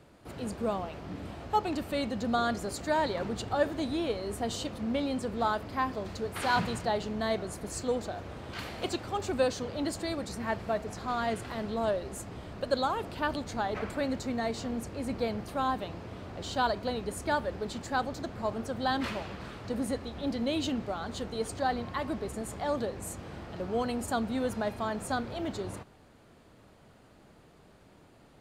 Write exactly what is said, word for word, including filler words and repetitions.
is growing. Helping to feed the demand is Australia, which over the years has shipped millions of live cattle to its Southeast Asian neighbours for slaughter. It's a controversial industry which has had both its highs and lows. But the live cattle trade between the two nations is again thriving, as Charlotte Glennie discovered when she travelled to the province of Lampung to visit the Indonesian branch of the Australian agribusiness Elders. And a warning, some viewers may find some images